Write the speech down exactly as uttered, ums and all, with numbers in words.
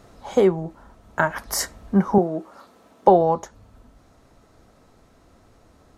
Hyw at nhw bod